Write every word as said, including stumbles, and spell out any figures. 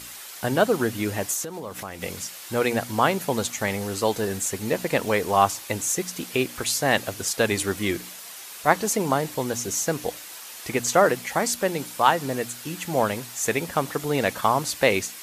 Another review had similar findings, noting that mindfulness training resulted in significant weight loss in sixty-eight percent of the studies reviewed. Practicing mindfulness is simple. To get started, try spending five minutes each morning sitting comfortably in a calm space